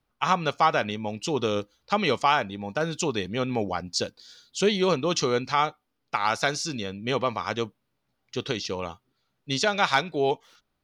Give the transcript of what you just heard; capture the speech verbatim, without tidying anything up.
啊，他们的发展联盟做的，他们有发展联盟，但是做的也没有那么完整，所以有很多球员他打了三四年没有办法，他就就退休了。你像看韩国，